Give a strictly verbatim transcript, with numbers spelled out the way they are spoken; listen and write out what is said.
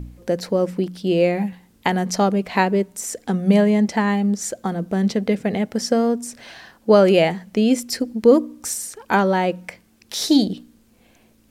the twelve-week year, and Atomic Habits a million times on a bunch of different episodes. Well, yeah, these two books are like key,